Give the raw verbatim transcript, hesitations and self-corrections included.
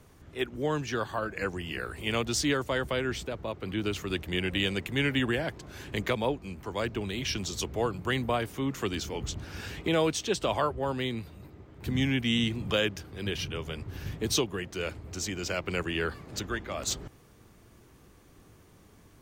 It warms your heart every year, you know, to see our firefighters step up and do this for the community, and the community react and come out and provide donations and support and bring by food for these folks. You know, it's just a heartwarming, community-led initiative, and it's so great to, to see this happen every year. It's a great cause.